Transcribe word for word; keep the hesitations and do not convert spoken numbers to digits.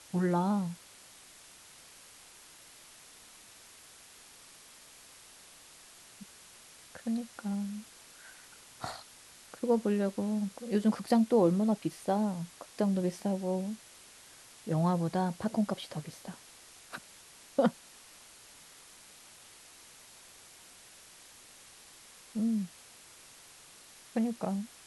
몰라. 그니까. 그거 보려고. 요즘 극장 또 얼마나 비싸. 극장도 비싸고, 영화보다 팝콘 값이 더 비싸. 음, 그니까.